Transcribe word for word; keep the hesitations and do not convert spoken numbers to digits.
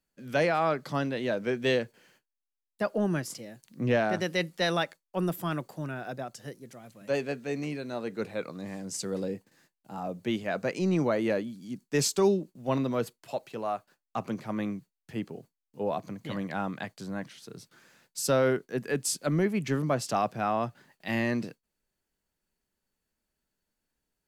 They are kind of, yeah, they're, they're... They're almost here. Yeah. They're, they're, they're like on the final corner about to hit your driveway. They they, they need another good hit on their hands to really uh, be here. But anyway, yeah, you, they're still one of the most popular up-and-coming people or up-and-coming yeah. um, actors and actresses. So it, it's a movie driven by star power, and